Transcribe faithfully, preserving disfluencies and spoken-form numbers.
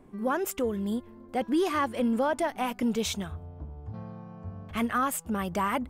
once told me that we have inverter air conditioner and asked my dad